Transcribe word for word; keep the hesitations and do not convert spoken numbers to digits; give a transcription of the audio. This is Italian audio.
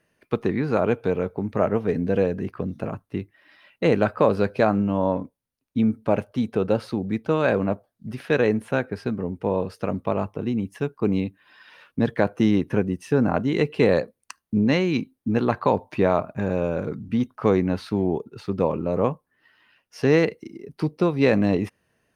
Potevi usare per comprare o vendere dei contratti. E la cosa che hanno impartito da subito è una differenza che sembra un po' strampalata all'inizio con i mercati tradizionali e che è nei nella coppia, ehm, Bitcoin su su dollaro, se i tutto viene is